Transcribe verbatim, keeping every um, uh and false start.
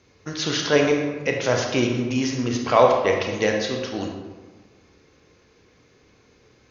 anzustrengen, etwas gegen diesen Missbrauch der Kinder zu tun.